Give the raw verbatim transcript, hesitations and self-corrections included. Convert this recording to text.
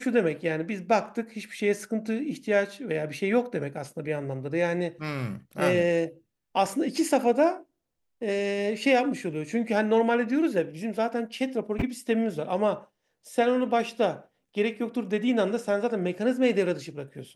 şu demek, yani biz baktık hiçbir şeye sıkıntı, ihtiyaç veya bir şey yok demek aslında bir anlamda da. Yani Hımm, anladım. e, aslında iki safhada e, şey yapmış oluyor. Çünkü hani normalde diyoruz ya, bizim zaten chat raporu gibi sistemimiz var ama sen onu başta gerek yoktur dediğin anda sen zaten mekanizmayı devre dışı bırakıyorsun.